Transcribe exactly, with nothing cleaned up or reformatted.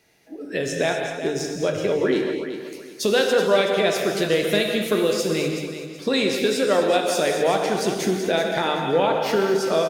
as that is what he'll read. So that's our broadcast for today. Thank you for listening. Please visit our website, watchers of truth dot com, watchers of